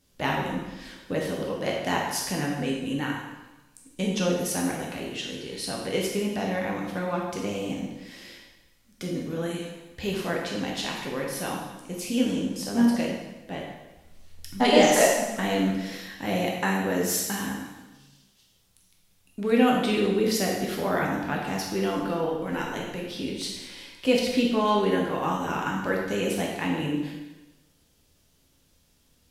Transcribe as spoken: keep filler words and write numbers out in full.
battling with a little bit. That's kind of made me not enjoy the summer like I usually do. So, but it's getting better. I went for a walk today and didn't really pay for it too much afterwards. So it's healing. So that's good. But, but yes, I am, I, I was, um, we don't do, we've said before on the podcast, we don't go, we're not like big, huge gift people. We don't go all out on birthdays. Like, I mean,